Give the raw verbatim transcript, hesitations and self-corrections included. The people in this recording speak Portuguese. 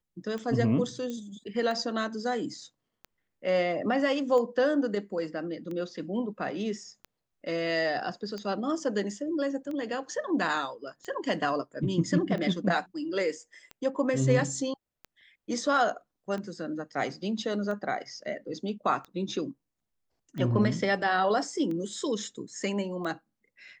Então, eu fazia uhum. cursos relacionados a isso. É, mas aí, voltando depois da, do meu segundo país, é, as pessoas falam, nossa, Dani, seu inglês é tão legal, por que você não dá aula? Você não quer dar aula para mim? Você não quer me ajudar com o inglês? E eu comecei uhum. assim. Isso há quantos anos atrás? vinte anos atrás. É, dois mil e quatro, vinte e um. Eu uhum. comecei a dar aula assim, no susto, sem nenhuma